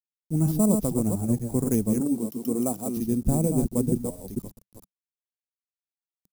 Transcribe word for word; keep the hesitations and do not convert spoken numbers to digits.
Una sala ottagonale correva lungo tutto il lato occidentale del quadriportico.